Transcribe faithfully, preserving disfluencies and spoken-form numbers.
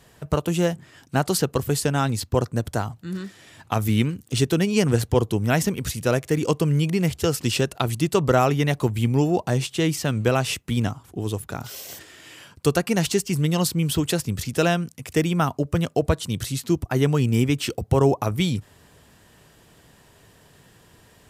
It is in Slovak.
Protože na to se profesionální sport neptá. Mm-hmm. A vím, že to není jen ve sportu. Měla jsem i přítele, který o tom nikdy nechtěl slyšet a vždy to bral jen jako výmluvu a ještě jsem byla špína v uvozovkách. To taky naštěstí změnilo s mým současným přítelem, který má úplně opačný přístup a je mojí největší oporou a ví,